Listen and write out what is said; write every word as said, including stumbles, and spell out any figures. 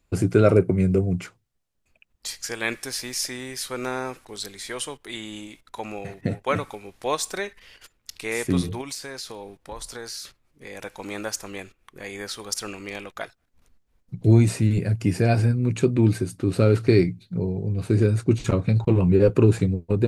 Así te la recomiendo mucho. Sí, excelente, sí, sí, suena pues delicioso y como, bueno, como postre, ¿qué pues Sí. dulces o postres eh, recomiendas también de ahí de su gastronomía local? Uy, sí, aquí se hacen muchos dulces. Tú sabes que, o no sé si has escuchado que en Colombia ya producimos